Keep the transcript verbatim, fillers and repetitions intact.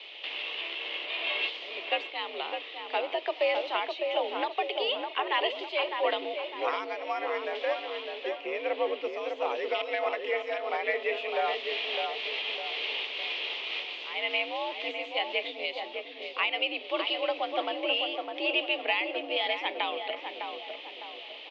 కవితక్క పేరు chart sheet లో ఉన్నప్పటికీ ఆమెను అరెస్ట్ చేయకపోవడము. నాకు అనుమానం ఏంటంటే ఈ కేంద్ర ప్రభుత్వ సంస్థ అధికారులు ఏమైనా కేసీఆర్ మేనేజ్ చేసిందా? ఆయననేమో పిసిసి అధ్యక్షుడు చేశారు. ఆయన మీద ఇప్పటికీ కూడా కొంతమంది టీడీపీ బ్రాండ్ ఉంది అనేసి అంటా ఉంటారు అంటా ఉంటారు